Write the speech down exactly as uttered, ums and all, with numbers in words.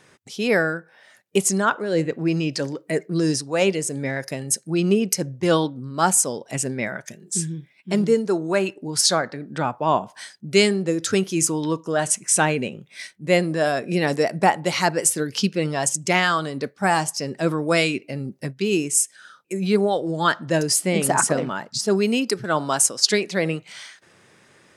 Here, it's not really that we need to l- lose weight as Americans. We need to build muscle as Americans. Mm-hmm. And then the weight will start to drop off. Then the Twinkies will look less exciting. Then the, you know, the, the habits that are keeping us down and depressed and overweight and obese, you won't want those things exactly. so much. So we need to put on muscle. Strength training,